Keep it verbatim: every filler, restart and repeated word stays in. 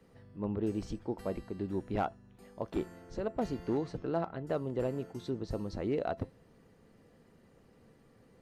memberi risiko kepada kedua-dua pihak. Okey, selepas itu, setelah anda menjalani kursus bersama saya atau